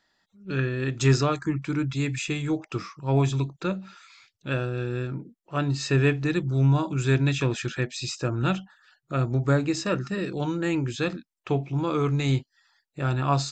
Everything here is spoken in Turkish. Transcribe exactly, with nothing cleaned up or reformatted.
e, ceza kültürü diye bir şey yoktur. Havacılıkta e, hani sebepleri bulma üzerine çalışır hep sistemler. E, bu belgesel de onun en güzel topluma örneği. Yani